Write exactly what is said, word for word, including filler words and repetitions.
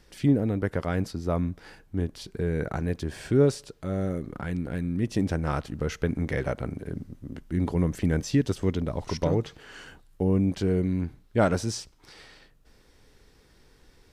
vielen anderen Bäckereien zusammen mit äh, Annette Fürst äh, ein, ein Mädcheninternat über Spendengelder dann äh, im Grunde genommen finanziert. Das wurde dann da auch Stimmt. gebaut. Und ähm, ja, das ist